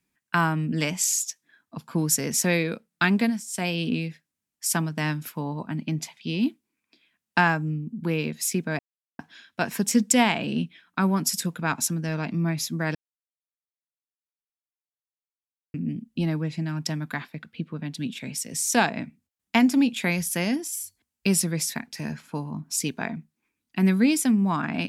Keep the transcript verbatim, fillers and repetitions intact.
um, list of courses. So I'm going to save some of them for an interview um, with SIBO. But for today, I want to talk about some of the like most relevant, you know, within our demographic of people with endometriosis. So endometriosis is a risk factor for SIBO. And the reason why